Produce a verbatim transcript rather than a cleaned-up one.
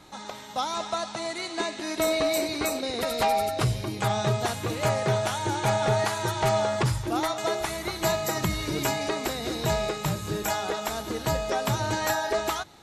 बाबा तेरी नगरी में दीवाना तेरा आया, बाबा तेरी नगरी में नजराना दिल का लाया।